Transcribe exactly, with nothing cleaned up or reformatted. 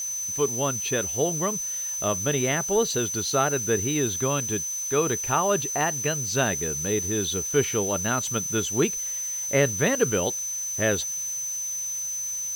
Foot one Chet Holmgren of Minneapolis has decided that he is going to go to college at Gonzaga, made his official announcement this week. And Vanderbilt has